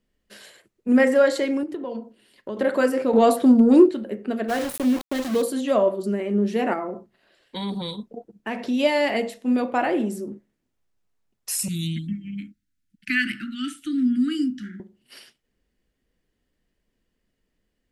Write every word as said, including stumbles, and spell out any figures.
Mas eu achei muito bom. Outra coisa que eu gosto muito, na verdade, eu sou muito fã de doces de ovos, né? No geral. Uhum. Aqui é, é tipo o meu paraíso. Sim. Cara, eu gosto muito.